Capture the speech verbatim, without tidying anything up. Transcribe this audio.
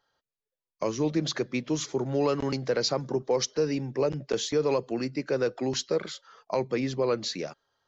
Els últims capítols formulen una interessant proposta d'implantació de la política de clústers al País Valencià.